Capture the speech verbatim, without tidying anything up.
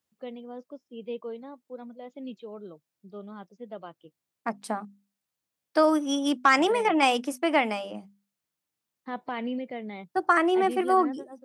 करने के बाद उसको सीधे कोई ना पूरा मतलब ऐसे निचोड़ लो, दोनों हाथों से दबा के। अच्छा, तो ये ये पानी में ब्रेड करना है? किस पे करना है ये? हाँ, पानी में करना है। तो पानी में अजीब फिर वो लगा ना गी थोड़ा-सा?